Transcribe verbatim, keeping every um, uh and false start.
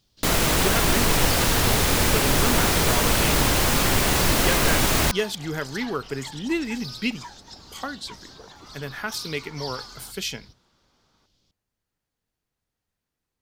Yes, you have rework, but it's little, little bitty parts of rework, and it has to make it more efficient.